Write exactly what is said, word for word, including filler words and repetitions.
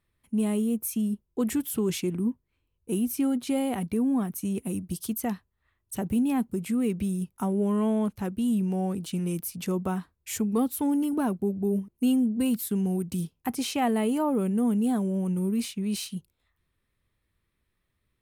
ní ayé ti ojútùú òṣèlú, èyí tí ó jẹ́ àdéhùn àti àìbìkítà, tàbí ní àpèjúwe bí àwòrán tàbí ìmọ̀ ìjìnlẹ̀ tìjọba, ṣùgbọ́n tún nígbà gbogbo ní ń gbé ìtumọ̀ òdì. A ti ṣe àlàyé ọ̀rọ̀ náà ní àwọn ọ̀nà oríṣiríṣi.